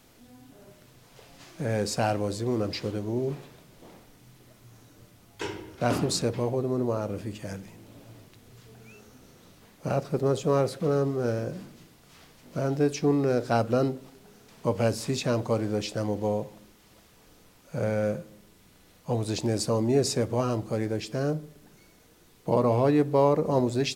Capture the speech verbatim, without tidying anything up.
سربازیمون هم شده بود، رفتیم سپاه خودمون رو معرفی کردیم. بعد خدمت شما عرض کنم بنده چون قبلا با پزسیج همکاری داشتم و با آموزش نظامی سپاه همکاری داشتم، بارهای بار آموزش